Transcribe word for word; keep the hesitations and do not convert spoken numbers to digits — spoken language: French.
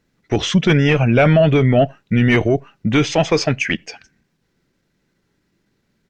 Pour soutenir l'amendement numéro deux cent soixante-huit.